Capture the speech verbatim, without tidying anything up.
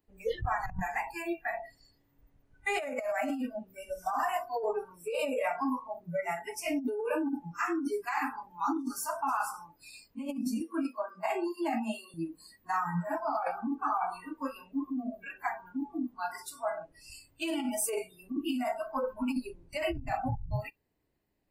கெரிப்ப பேட வலியும் பெரும் மாறக்கோடும் வேடமும் விளங்கு செந்தூரமும் அஞ்சு கரமும் அங்குச பாசமும் நெஞ்சில் குடிக்கொண்ட நீலமேயும் நான்ற வாயும் நாளிரு பொய்யும் மூன்று கண்ணும் மதிச்சுவடும் இரண்டு செல்லியும் இலக்கு பொன்முடியும் திரண்ட முப்போரி